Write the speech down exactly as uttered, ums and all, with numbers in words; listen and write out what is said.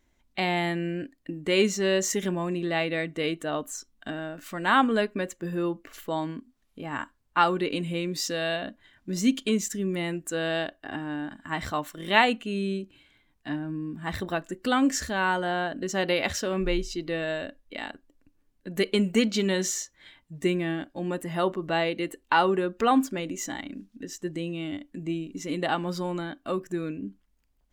En deze ceremonieleider deed dat uh, voornamelijk met behulp van ja, oude inheemse muziekinstrumenten. Uh, hij gaf reiki. Um, hij gebruikte klankschalen. Dus hij deed echt zo een beetje de, ja, de indigenous dingen om me te helpen bij dit oude plantmedicijn. Dus de dingen die ze in de Amazone ook doen.